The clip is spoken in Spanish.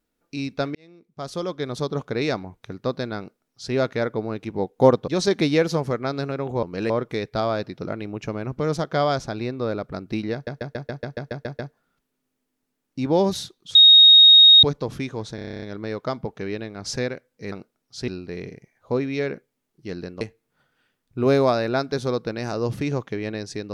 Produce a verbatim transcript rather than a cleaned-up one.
Y también pasó lo que nosotros creíamos, que el Tottenham se iba a quedar como un equipo corto. Yo sé que Gerson Fernández no era un jugador que estaba de titular ni mucho menos, pero se acaba saliendo de la plantilla. Y vos, puestos fijos en el medio campo que vienen a ser el, el de Højbjerg y el de Ndombele. Luego adelante solo tenés a dos fijos que vienen siendo